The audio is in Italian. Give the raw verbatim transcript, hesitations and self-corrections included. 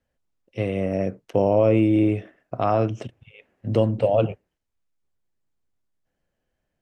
E poi altri, Don Toliver.